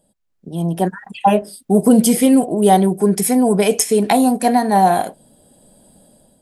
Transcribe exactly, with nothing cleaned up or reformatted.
يعني كان عندي حياة، وكنت فين ويعني وكنت فين وبقيت فين ايا كان انا.